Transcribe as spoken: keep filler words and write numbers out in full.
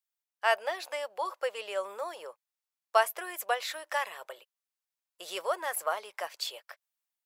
Однажды Бог повелел Ною построить большой корабль. Его назвали Ковчег.